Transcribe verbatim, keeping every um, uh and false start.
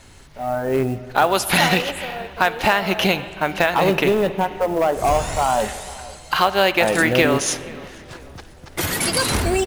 Sorry. I was panicking. I'm panicking. I'm panicking. I was being attacked from like all sides. How did I get I three kills? You got three